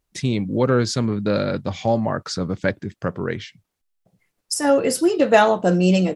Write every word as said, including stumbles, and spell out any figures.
team, what are some of the, the hallmarks of effective preparation? So as we develop a meeting